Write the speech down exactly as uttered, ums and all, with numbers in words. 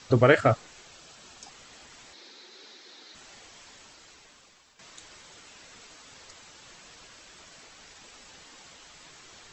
tu pareja.